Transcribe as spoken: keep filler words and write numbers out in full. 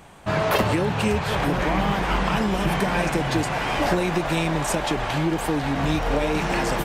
Jokic, LeBron, I love guys that just play the game in such a beautiful, unique way as a